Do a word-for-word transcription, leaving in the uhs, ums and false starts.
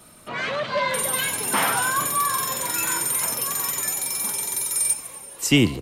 Ціль.